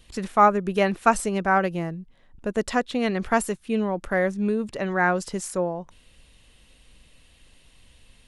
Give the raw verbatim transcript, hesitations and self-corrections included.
The father began fussing about again, but the touching and impressive funeral prayers moved and roused his soul.